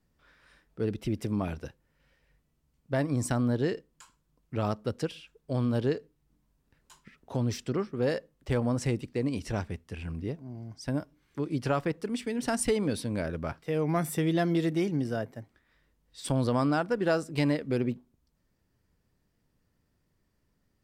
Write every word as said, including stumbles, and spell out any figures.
Böyle bir tweetim vardı. Ben insanları rahatlatır, onları konuşturur ve Teoman'ı sevdiklerini itiraf ettiririm diye. Hmm. Sana bu itiraf ettirmiş benim, sen sevmiyorsun galiba. Teoman sevilen biri değil mi zaten? Son zamanlarda biraz gene böyle bir